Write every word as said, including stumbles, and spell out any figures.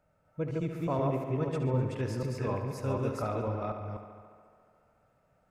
But he found it much more interesting to observe the carbon arc now.